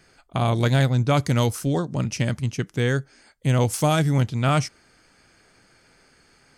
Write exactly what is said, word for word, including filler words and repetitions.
Uh, Lang Island Duck in oh four, won a championship there. In oh five, he went to Nashua.